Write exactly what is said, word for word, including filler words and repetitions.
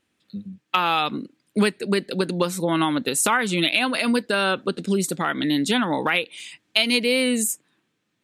um, with with with what's going on with the SARS unit and and with the with the police department in general, right? And it is